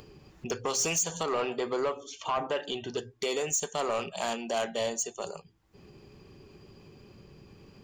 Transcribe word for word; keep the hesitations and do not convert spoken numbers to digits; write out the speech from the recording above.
The prosencephalon develops further into the telencephalon and the diencephalon.